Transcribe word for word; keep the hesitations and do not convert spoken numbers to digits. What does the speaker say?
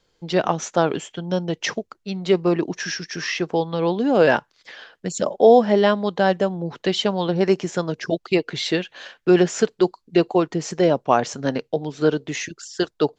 İnce astar üstünden de çok ince böyle uçuş uçuş şifonlar oluyor ya. Mesela o Helen modelde muhteşem olur. Hele ki sana çok yakışır. Böyle sırt dok- dekoltesi de yaparsın. Hani omuzları düşük, sırt